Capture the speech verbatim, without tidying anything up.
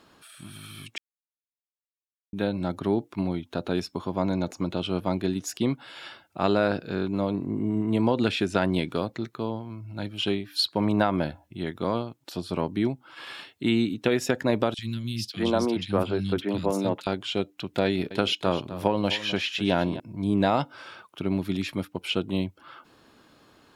Idę na grób. Mój tata jest pochowany na cmentarzu ewangelickim, ale y, no, n- nie modlę się za niego, tylko najwyżej wspominamy jego, co zrobił. I, i to jest jak najbardziej na miejscu, dzień że na jest to miejscu, dzień a że jest wolny to od dzień wolny pracy. od Także tutaj też ta też ta wolność wolność chrześcijanina, chrześcijanina, o której mówiliśmy w poprzedniej